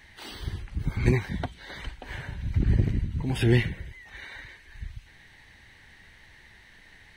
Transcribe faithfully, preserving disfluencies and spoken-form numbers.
Miren cómo se ve.